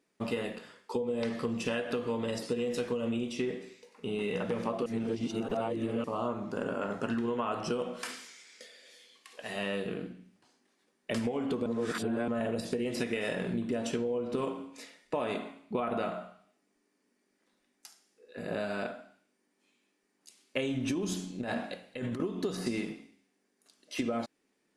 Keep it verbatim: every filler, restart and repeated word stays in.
anche come concetto, come esperienza con amici, e abbiamo fatto una pubblicità di una fa per, per l'primo maggio. È, è molto bello, è un'esperienza che mi piace molto. Poi guarda, eh, è ingiusto, eh, è brutto, sì, ci basta